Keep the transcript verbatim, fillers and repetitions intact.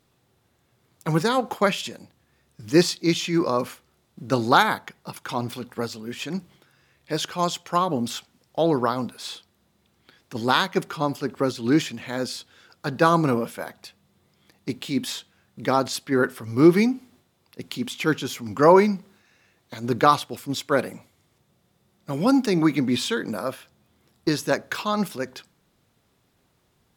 And without question, this issue of the lack of conflict resolution has caused problems all around us. The lack of conflict resolution has a domino effect. It keeps God's Spirit from moving, it keeps churches from growing, and the gospel from spreading. Now, one thing we can be certain of is that conflict